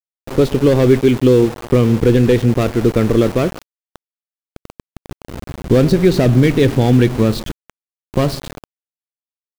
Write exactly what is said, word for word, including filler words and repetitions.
first flow, how it will flow from presentation part to controller part. Once if you submit a form request, first